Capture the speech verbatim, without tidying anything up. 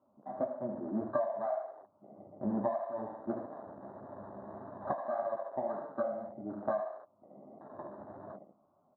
I think you've got that in your bottle, just pop that up, pour it down to the top.